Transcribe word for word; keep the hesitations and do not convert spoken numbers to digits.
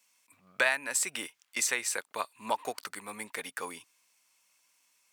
ꯕꯦꯟ ꯑꯁꯤꯒꯤ ꯏꯁꯩ ꯁꯛꯄ ꯃꯀꯣꯛꯇꯨꯒꯤ ꯃꯃꯤꯡ ꯀꯔꯤ ꯀꯧꯏ?